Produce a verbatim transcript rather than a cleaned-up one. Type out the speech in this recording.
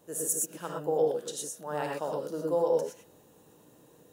this has become gold, which is why I call it blue gold.